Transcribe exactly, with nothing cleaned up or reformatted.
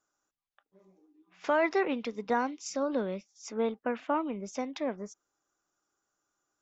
Further into the dance, soloists will perform in the center of the stage.